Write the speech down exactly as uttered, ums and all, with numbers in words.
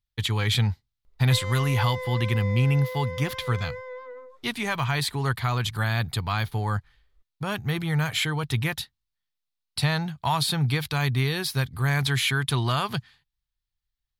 situation, and it's really helpful to get a meaningful gift for them. If you have a high school or college grad to buy for, but maybe you're not sure what to get, ten awesome gift ideas that grads are sure to love.